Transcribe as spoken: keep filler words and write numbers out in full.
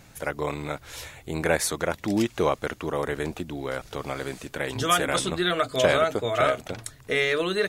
Dragon ingresso gratuito, apertura ore ventidue, attorno alle ventitré inizieranno. Giovanni, posso dire una cosa certo, ancora? Certo. Eh, volevo dire